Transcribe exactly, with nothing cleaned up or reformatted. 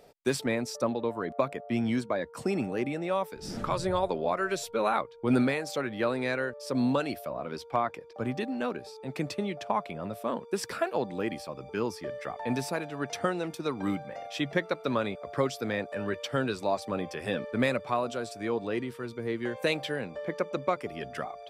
This man stumbled over a bucket being used by a cleaning lady in the office, causing all the water to spill out. When the man started yelling at her, some money fell out of his pocket, but he didn't notice and continued talking on the phone. This kind old lady saw the bills he had dropped and decided to return them to the rude man. She picked up the money, approached the man, and returned his lost money to him. The man apologized to the old lady for his behavior, thanked her, and picked up the bucket he had dropped.